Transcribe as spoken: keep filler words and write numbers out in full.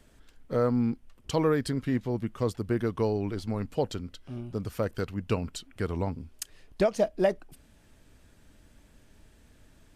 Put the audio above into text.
Um, tolerating people because the bigger goal is more important mm. than the fact that we don't get along. Doctor, like...